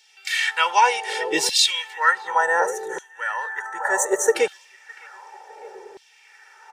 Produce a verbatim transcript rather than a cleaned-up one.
Now, why is this so important, you might ask? Well, it's because it's the